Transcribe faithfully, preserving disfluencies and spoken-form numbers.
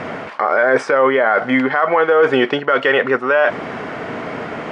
Uh, so yeah, if you have one of those and you're thinking about getting it because of that,